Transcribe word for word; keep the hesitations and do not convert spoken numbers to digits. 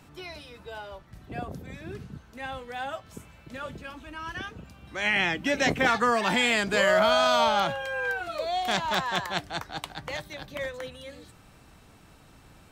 There you go. No food, no ropes, no jumping on them. Man, give that cowgirl a hand there, huh? Yeah. That's them Carolinians.